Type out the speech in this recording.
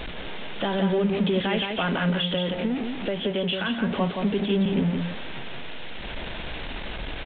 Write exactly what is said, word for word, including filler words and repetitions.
Darin wohnten die Reichsbahnangestellten, welche den Schrankenposten bedienten.